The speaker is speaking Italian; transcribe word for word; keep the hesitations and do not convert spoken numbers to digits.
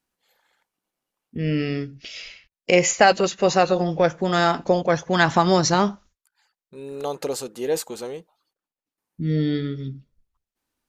Mm. È stato sposato con qualcuna, con qualcuna famosa? Non te lo so dire, scusami. Mm.